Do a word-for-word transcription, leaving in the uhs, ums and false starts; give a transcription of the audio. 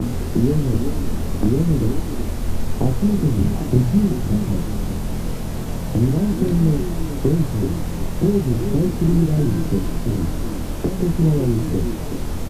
当時スカイツリーラインと私の名にして